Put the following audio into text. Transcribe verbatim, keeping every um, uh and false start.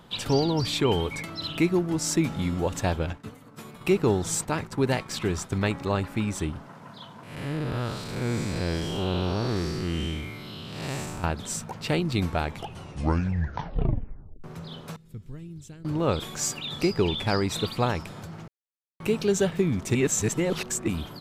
Tall or short, Giggle will suit you whatever. Giggle's stacked with extras to make life easy. Adds changing bag. For brains and looks, Giggle carries the flag. Giggler's a hoot, he assists